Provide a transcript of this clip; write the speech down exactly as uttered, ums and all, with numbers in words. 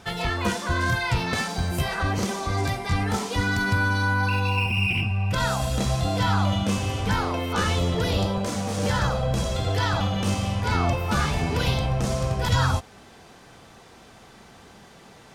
大家快快乐，自豪是我们的荣耀。Go go go find win go go go find win go。